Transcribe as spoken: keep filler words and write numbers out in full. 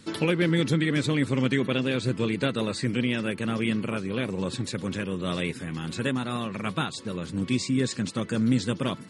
Hola i benvinguts un dia més a l'informatiu Paraules d'actualitat a la sintonia de Canal Vient Ràdio Ler de la cent set punt zero de la F M. Encetem ara el repàs de les notícies que ens toquen més de prop